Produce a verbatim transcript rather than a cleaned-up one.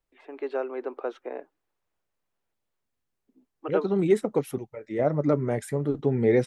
Addiction के जाल में एकदम फंस गए हैं। यार तो मतलब तुम ये सब कब शुरू कर दिया यार? मतलब मैक्सिमम तो तुम मेरे